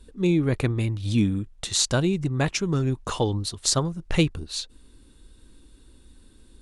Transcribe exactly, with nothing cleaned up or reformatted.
let me recommend you to study the matrimonial columns of some of the papers.